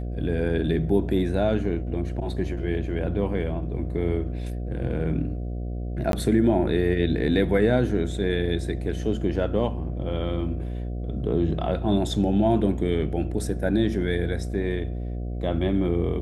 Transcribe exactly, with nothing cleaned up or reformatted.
le, les beaux paysages. Donc, je pense que je vais, je vais adorer, hein. Donc, euh, euh, absolument. Et les les voyages, c'est, c'est quelque chose que j'adore. Euh, de- en, en ce moment, donc, euh, bon, pour cette année, je vais rester quand même. euh,